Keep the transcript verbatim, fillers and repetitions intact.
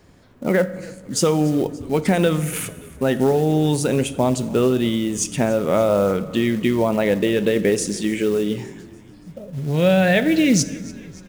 Okay. So what kind of like roles and responsibilities kind of uh, do you do on like a day-to-day basis usually? Well, every day's